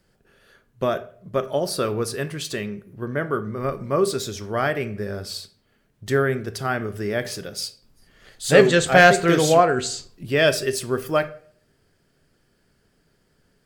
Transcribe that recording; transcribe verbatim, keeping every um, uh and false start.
But but also what's interesting, remember Mo- Moses is writing this during the time of the Exodus. So they've just passed through the waters. Yes, it's reflect.